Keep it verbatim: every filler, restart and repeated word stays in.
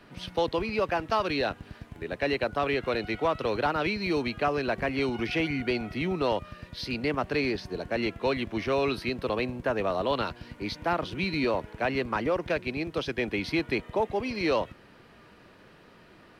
Fotovideo Cantabria, de la calle Cantabria cuarenta y cuatro, Grana Video, ubicado en la calle Urgell veintiuno, Cinema tres, de la calle Coll i Pujol ciento noventa de Badalona, Stars Video, calle Mallorca quinientos setenta y siete, Coco Video,